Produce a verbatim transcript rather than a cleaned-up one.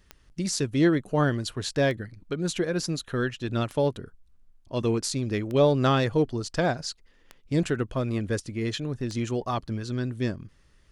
These severe requirements were staggering, but Mister Edison's courage did not falter. Although it seemed a well-nigh hopeless task, he entered upon the investigation with his usual optimism and vim.